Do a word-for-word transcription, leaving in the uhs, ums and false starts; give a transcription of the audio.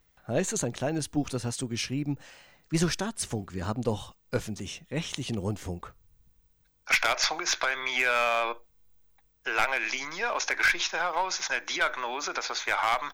heißt es, ein kleines Buch, das hast du geschrieben. Wieso Staatsfunk? Wir haben doch öffentlich-rechtlichen Rundfunk. Staatsfunk ist bei mir lange Linie aus der Geschichte heraus, ist eine Diagnose, das, was wir haben,